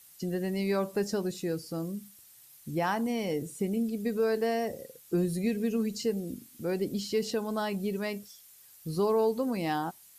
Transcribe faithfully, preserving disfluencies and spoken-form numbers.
Şimdi de New York'ta çalışıyorsun. Yani senin gibi böyle özgür bir ruh için böyle iş yaşamına girmek zor oldu mu ya?